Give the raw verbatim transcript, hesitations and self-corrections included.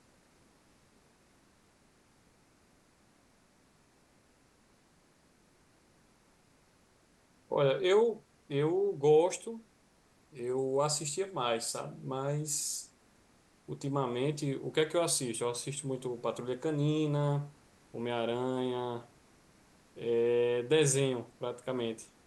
Olha, eu, eu gosto, eu assistia mais, sabe? Mas ultimamente, o que é que eu assisto? Eu assisto muito Patrulha Canina, Homem-Aranha, é, desenho, praticamente.